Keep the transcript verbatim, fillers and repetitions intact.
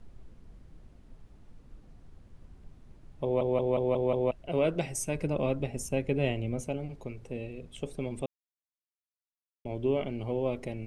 هو هو هو هو هو هو اوقات بحسها كده، اوقات بحسها كده. يعني مثلا كنت شفت من فترة موضوع ان هو كان